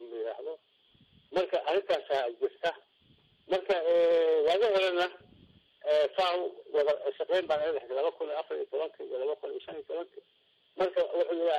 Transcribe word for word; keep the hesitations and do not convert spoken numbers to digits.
leeyahay marka arrintaas ay jirta marka ee wada horena ee faaw wada shaqeyn baan laba kun iyo afar iyo toban iyo laba kun iyo shan iyo toban marka wuxuu